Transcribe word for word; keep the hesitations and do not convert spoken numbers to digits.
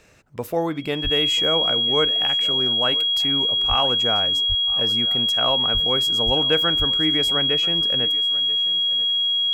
Before we begin today's show, I would actually like to apologize. As you can tell, my voice is a little different from previous renditions, and it's